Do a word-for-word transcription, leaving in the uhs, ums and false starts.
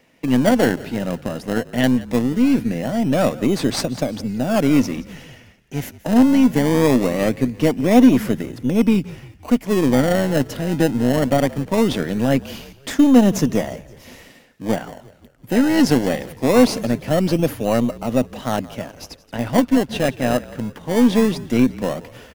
Another piano puzzler, and believe me, I know, these are sometimes not easy. If only there were a way I could get ready for these. Maybe quickly learn a tiny bit more about a composer in like two minutes a day. Well, there is a way, of course, and it comes in the form of a podcast. I hope you'll check out Composer's Datebook